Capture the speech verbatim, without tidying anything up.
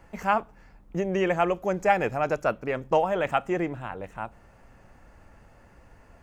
ครับยินดีเลยครับรบกวนแจ้งเดี๋ยวทางเราจะจัดเตรียมโต๊ะให้เลยครับที่ริมหาดเลยครับ